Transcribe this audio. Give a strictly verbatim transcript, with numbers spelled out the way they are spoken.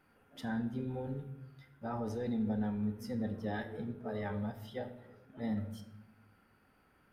Candy Moon bahoze baririmbana mu itsinda rya Empire Mafia Band.